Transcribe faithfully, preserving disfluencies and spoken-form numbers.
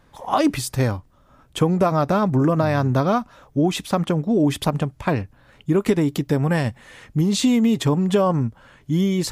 거의 비슷해요. 정당하다, 물러나야 한다가 오십삼 점 구, 오십삼 점 팔 이렇게 돼 있기 때문에 민심이 점점 이